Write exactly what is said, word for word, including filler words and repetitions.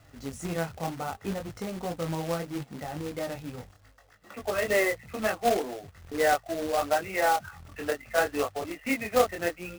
Jazeera kwamba ina vitengo vya mauaji ndani ya idara hiyo. Tuko na ile tume huru ya kuangalia utendaji kazi wa polisi. Hivi vyote na